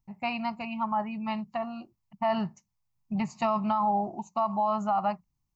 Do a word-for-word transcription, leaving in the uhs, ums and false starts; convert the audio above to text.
कहीं ना कहीं हमारी मेंटल हेल्थ डिस्टर्ब ना हो, उसका बहुत ज्यादा